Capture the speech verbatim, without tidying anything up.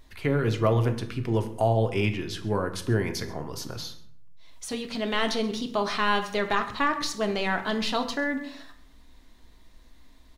Care is relevant to people of all ages who are experiencing homelessness. So you can imagine people have their backpacks when they are unsheltered.